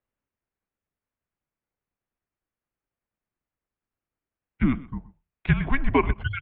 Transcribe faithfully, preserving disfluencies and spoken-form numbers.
Certo. Che quindi vorresti